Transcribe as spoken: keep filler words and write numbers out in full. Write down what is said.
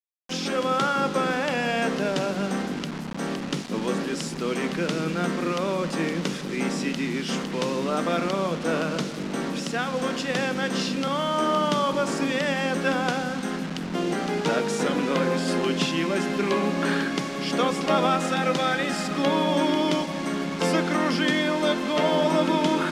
Поэта. Возле столика напротив ты сидишь в полоборота, вся в луче ночного света. Так со мной случилось вдруг, что слова сорвались с губ, закружило голову.